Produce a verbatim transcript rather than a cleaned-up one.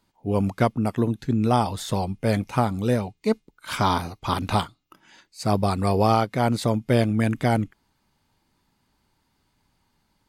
ร่วมกับนักลงทุนลาวซ่อมแปลงทางแล้วเก็บค่าผ่านทางชาวบ้านว่าว่าการซ่อมแปลงแม่นการ